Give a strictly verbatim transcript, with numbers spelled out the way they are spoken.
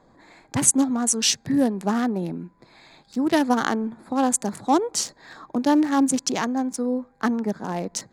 Das nochmal so spüren, wahrnehmen. Judah war an vorderster Front und dann haben sich die anderen so angereiht.